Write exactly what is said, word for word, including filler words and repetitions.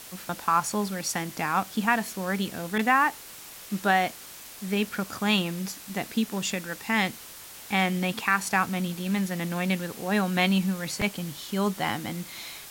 apostles were sent out. He had authority over that, but they proclaimed that people should repent, and they cast out many demons and anointed with oil many who were sick and healed them. And